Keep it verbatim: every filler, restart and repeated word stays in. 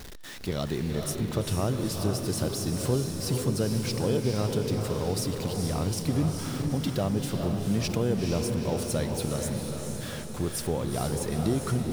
Gerade im letzten Quartal ist es deshalb sinnvoll, sich von seinem Steuerberater den voraussichtlichen Jahresgewinn und die damit verbundene Steuerbelastung aufzeigen zu lassen. Kurz vor Jahresende könnten